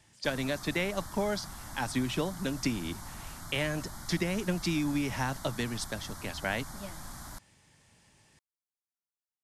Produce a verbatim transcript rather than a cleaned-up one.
Joining us today, of course, as usual, Nung Ji. And today, Nung Ji, we have a very special guest, right? Yeah.